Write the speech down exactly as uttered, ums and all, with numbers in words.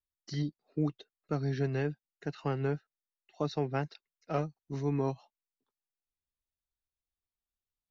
dix route Paris-Genève, quatre-vingt-neuf, trois cent vingt à Vaumort